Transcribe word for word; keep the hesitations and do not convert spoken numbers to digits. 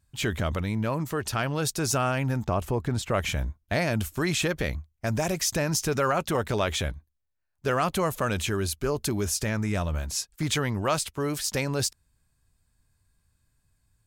Company, known for timeless design and thoughtful construction, and free shipping, and that extends to their outdoor collection. Their outdoor furniture is built to withstand the elements, featuring rust-proof stainless